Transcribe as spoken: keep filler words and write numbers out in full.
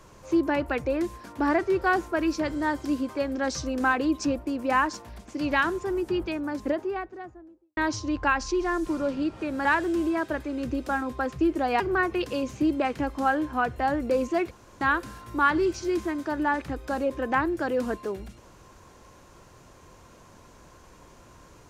સિંહભાઈ પટેલ, ભારત વિકાસ પરિષદના શ્રી હિતેન્દ્ર શ્રીમાળી, જેપી વ્યાસ, શ્રી રામ સમિતિ તેમજ રથયાત્રા સમિતિના શ્રી કાશીરામ પુરોહિત તેમજ મીડિયા પ્રતિનિધિ પણ ઉપસ્થિત રહ્યા. માટે એસી બેઠક હોલ હોટલ ડેઝર્ટના માલિક શ્રી શંકરલાલ ઠક્કરે પ્રદાન કર્યો હતો.